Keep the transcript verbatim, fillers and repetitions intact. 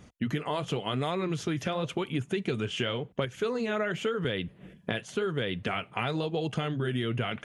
You can also anonymously tell us what you think of the show by filling out our survey at survey dot i love old time radio dot